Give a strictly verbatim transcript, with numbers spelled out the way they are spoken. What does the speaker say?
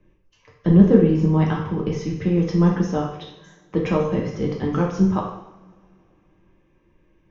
Another reason why Apple is superior to Microsoft, the troll posted, and grabbed some pop